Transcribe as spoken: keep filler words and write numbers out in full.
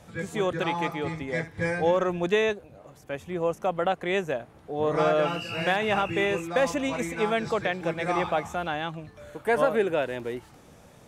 किसी और तरीके की होती है। और मुझे स्पेशली हॉर्स का बड़ा क्रेज़ है और मैं यहाँ पे स्पेशली इस इवेंट को अटेंड करने के लिए पाकिस्तान आया हूँ। तो कैसा फील कर रहे हैं भाई?